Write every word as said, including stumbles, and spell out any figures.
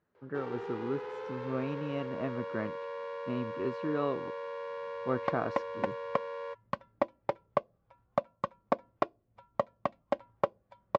founder was a Lithuanian immigrant named Israel Warshawski.